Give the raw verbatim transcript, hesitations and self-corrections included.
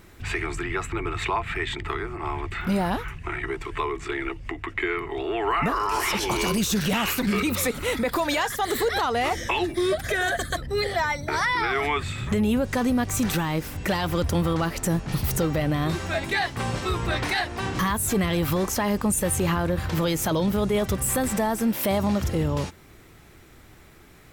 Zeg, ons drie gasten hebben een slaaffeestje toch, hè, vanavond? Ja. Maar je weet wat dat wil zeggen, een poepeke. Zeg, oh, dat is zo juist, alsjeblieft. Wij komen juist van de voetbal, hè? Oh. Poepeke. Oelala. Nee, jongens. De nieuwe Caddy Maxi Drive. Klaar voor het onverwachte. Of toch bijna. Poepeke. Poepeke. Haast je naar je Volkswagen concessiehouder voor je salonvoordeel tot zesduizend vijfhonderd euro.